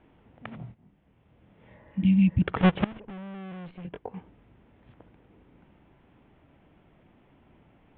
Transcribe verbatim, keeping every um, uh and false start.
Где подключать умную розетку?